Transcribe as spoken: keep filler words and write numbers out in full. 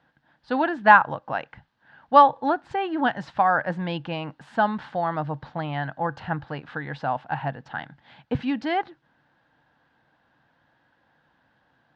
So what does that look like? Well, let's say you went as far as making some form of a plan or template for yourself ahead of time. If you did,